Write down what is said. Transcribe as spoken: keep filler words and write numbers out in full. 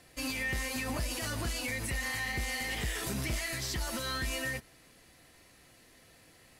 You wake up when you're dead. They're shoveling their